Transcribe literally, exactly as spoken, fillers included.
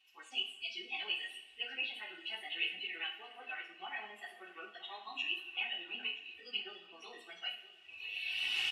For states, into and oasis. The cremation type of the chess center is configured around four courtyards with water elements that support the growth of tall palm trees and a greenery. The looping building proposal is Brent White.